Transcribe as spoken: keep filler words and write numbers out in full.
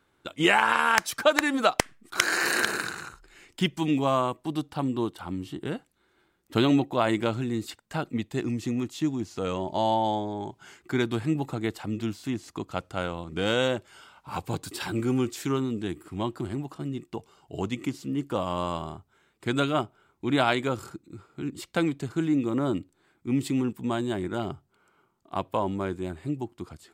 이야, 축하드립니다. 기쁨과 뿌듯함도 잠시, 예? 저녁 먹고 아이가 흘린 식탁 밑에 음식물 치우고 있어요. 어, 그래도 행복하게 잠들 수 있을 것 같아요. 네. 아파트 잔금을 치렀는데 그만큼 행복한 일이 또 어디 있겠습니까? 게다가 우리 아이가 흘, 식탁 밑에 흘린 거는 음식물뿐만이 아니라 아빠 엄마에 대한 행복도 같이